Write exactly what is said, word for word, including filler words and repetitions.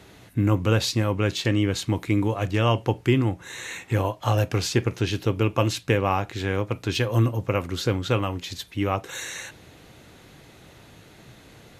noblesně oblečený ve smokingu a dělal popinu, jo, ale prostě protože to byl pan zpěvák, že jo, protože on opravdu se musel naučit zpívat.